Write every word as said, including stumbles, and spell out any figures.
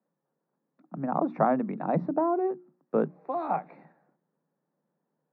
I mean, I was trying to be nice about it, but fuck.